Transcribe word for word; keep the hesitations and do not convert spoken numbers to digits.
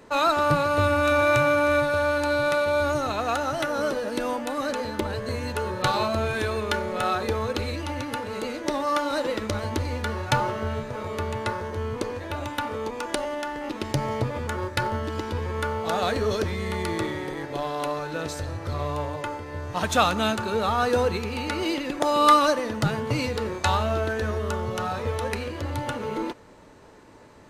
अचानक आयो री मोर मंदिर आयो आयो री।